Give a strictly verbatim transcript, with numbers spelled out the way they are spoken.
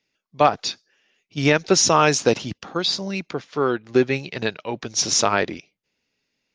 But he emphasized that he personally preferred living in an open society.